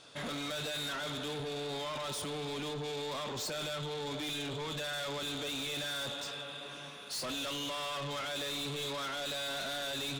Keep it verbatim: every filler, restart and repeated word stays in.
محمدا عبده ورسوله أرسله بالهدى والبينات صلى الله عليه وعلى آله